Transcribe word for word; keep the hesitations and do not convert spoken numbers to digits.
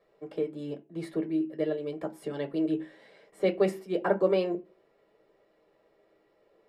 Anche di disturbi dell'alimentazione, quindi se questi argomen